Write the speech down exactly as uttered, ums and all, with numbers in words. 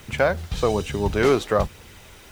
check. So what you will do is drop